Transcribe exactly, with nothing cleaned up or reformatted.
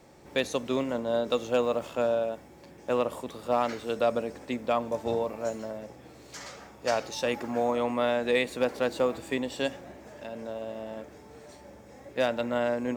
best op doen en uh, dat is heel erg, uh, heel erg goed gegaan. Dus uh, daar ben ik diep dankbaar voor. En, uh, ja, het is zeker mooi om uh, de eerste wedstrijd zo te finishen. En uh, ja, dan uh, nu